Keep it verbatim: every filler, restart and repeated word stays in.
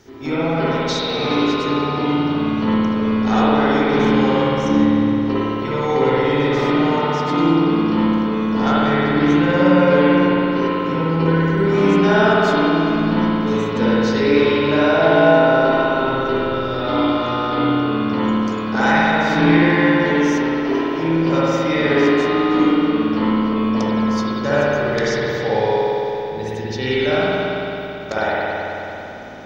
You're exchanged to our uniforms, your uniforms too. I'm a prisoner, you're a prisoner too, Mister Jailer. I have fears, you have fears too. So that's progression for Mister Jailer. Bye.